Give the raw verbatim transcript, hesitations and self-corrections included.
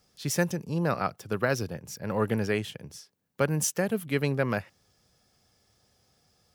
She sent an email out to the residents and organizations, but instead of giving them a